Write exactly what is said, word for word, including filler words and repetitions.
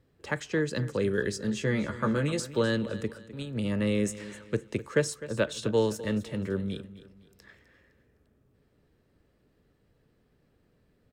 textures and flavors, ensuring a harmonious blend of the creamy mayonnaise with the crisp vegetables and tender meat.